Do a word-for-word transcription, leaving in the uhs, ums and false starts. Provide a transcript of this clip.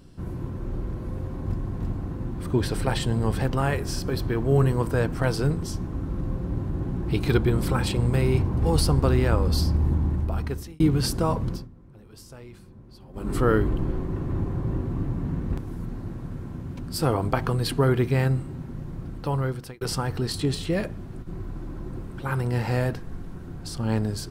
Of course, the flashing of headlights is supposed to be a warning of their presence. He could have been flashing me or somebody else, but I could see he was stopped and it was safe, so I went through. So I'm back on this road again. Don't want to overtake the cyclist just yet. Planning ahead. The sign is